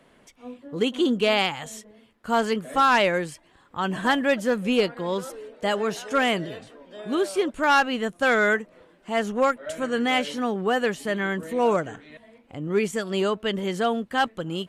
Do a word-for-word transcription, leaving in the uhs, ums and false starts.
leaking gas, causing fires on hundreds of vehicles that were stranded. Lucien Prabi the third has worked for the National Weather Center in Florida and recently opened his own company